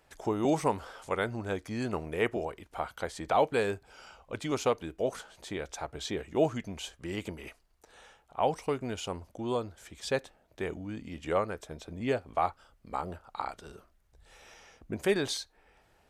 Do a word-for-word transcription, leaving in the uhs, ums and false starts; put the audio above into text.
kuriosum, hvordan hun havde givet nogle naboer et par Kristi Dagblade, og de var så blevet brugt til at tapetsere jordhyttens vægge med. Aftrykkene, som Gudrun fik sat derude i et hjørne af Tanzania, var mangeartede. Men fælles